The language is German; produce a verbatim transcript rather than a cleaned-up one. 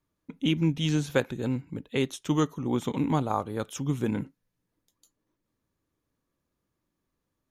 Eben dieses Wettrennen mit Aids, Tuberkulose und Malaria zu gewinnen.